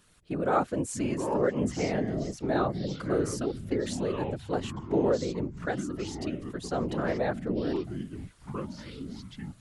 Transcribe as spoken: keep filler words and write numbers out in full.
He would often seize Thornton's hand in his mouth and close so fiercely that the flesh bore the impress of his teeth for some time afterward.